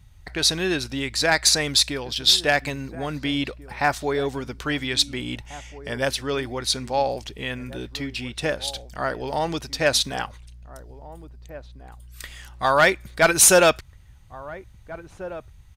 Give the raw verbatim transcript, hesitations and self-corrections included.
And it is the exact same skills, just stacking one bead halfway over the previous bead, and that's really what's involved in the two G test. All right, well, on with the test now. All right, well, on with the test now. All right, got it set up. All right, got it set up.